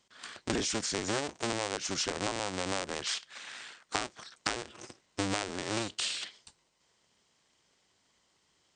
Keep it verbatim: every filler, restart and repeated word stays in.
Le sucedió uno de sus hermanos menores, Abd al-Malik.